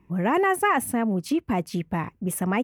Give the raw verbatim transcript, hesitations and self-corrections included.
Rana za a samu jifa-jifa bisa maki